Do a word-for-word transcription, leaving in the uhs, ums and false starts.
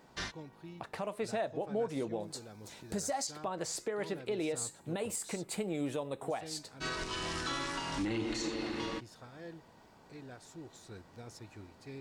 I cut off his head. What more do you want? Possessed by the spirit of Ilias, Mace continues on the quest. Mace.